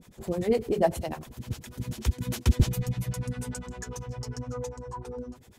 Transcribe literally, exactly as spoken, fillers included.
projet et d'affaires.